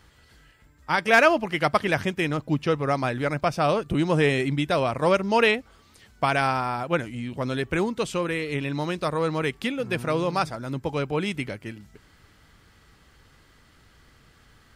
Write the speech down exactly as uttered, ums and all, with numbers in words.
Aclaramos porque capaz que la gente no escuchó el programa del viernes pasado. Tuvimos de invitado a Robert Moré para... Bueno, y cuando le pregunto sobre, en el momento a Robert Moré, ¿quién lo defraudó más? Hablando un poco de política, que... El,